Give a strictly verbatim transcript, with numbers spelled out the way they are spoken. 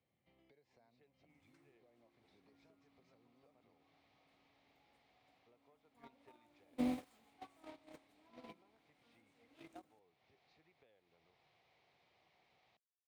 Per Sam, going off into the distance, la cosa più intelligente. I malati psichici a volte si ribellano